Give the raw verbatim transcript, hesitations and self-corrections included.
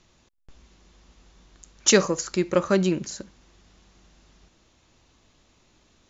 чеховские проходимцы